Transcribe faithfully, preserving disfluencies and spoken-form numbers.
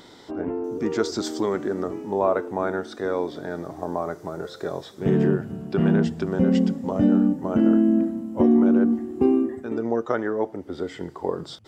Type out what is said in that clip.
And be just as fluent in the melodic minor scales and the harmonic minor scales. Major, diminished, diminished, minor, minor, augmented, and then work on your open position chords.